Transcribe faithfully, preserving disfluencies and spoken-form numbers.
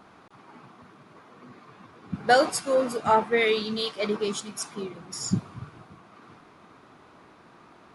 Both schools offer a unique education experience.